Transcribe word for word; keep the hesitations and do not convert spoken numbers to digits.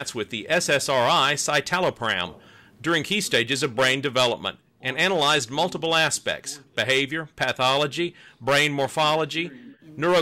with the S S R I citalopram during key stages of brain development and analyzed multiple aspects: behavior, pathology, brain morphology, neuro